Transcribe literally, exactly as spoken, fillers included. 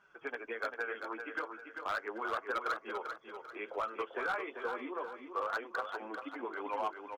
que tiene que hacer el municipio para que vuelva a ser atractivo. Eh, cuando se da eso, y uno, hay un caso muy típico que uno va